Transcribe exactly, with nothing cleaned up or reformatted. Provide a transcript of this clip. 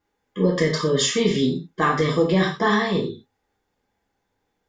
doit être suivi par des regards pareils.